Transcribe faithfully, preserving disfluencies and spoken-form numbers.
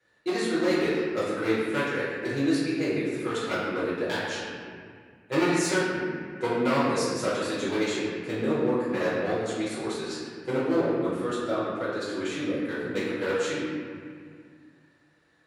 It is related of the great Frederick that he misbehaved the first time he went into action. And it is certain, though novice in such a situation can no more command all his resources than a boy when first bound apprentice to a shoemaker can make a pair of shoes.